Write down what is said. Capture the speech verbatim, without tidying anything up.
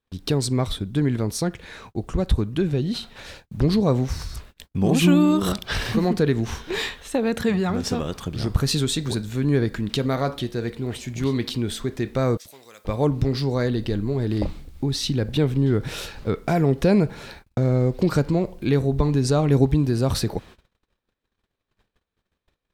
quinze mars deux mille vingt-cinq au cloître de Vailly. Bonjour à vous. Bonjour. Comment allez-vous ? Ça va très bien. Bah, ça va très bien. Je précise aussi que vous êtes venu avec une camarade qui est avec nous en studio mais qui ne souhaitait pas prendre la parole. Bonjour à elle également. Elle est aussi la bienvenue euh, à l'antenne. Euh, concrètement, les Robins des Arts, les Robines des Arts, c'est quoi ?